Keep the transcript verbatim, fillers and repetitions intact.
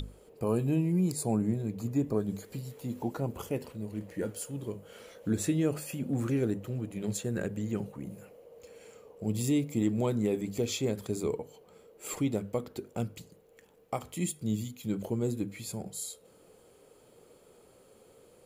Par une nuit sans lune, guidé par une cupidité qu'aucun prêtre n'aurait pu absoudre, le Seigneur fit ouvrir les tombes d'une ancienne abbaye en ruine. On disait que les moines y avaient caché un trésor, fruit d'un pacte impie. Artus n'y vit qu'une promesse de puissance.